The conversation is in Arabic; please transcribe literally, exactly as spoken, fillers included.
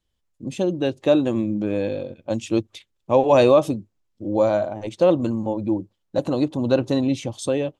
مش هتقدر تتكلم بانشيلوتي، هو هيوافق وهيشتغل بالموجود. لكن لو جبت مدرب تاني ليه شخصيه